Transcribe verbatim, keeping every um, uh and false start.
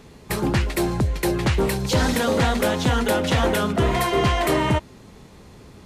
Chandram Ramra Chandram Chandram